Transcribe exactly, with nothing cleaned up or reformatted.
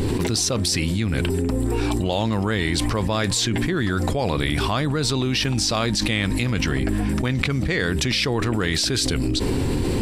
with a subsea unit. Long arrays provide superior quality, high-resolution side-scan imagery when compared to short array systems.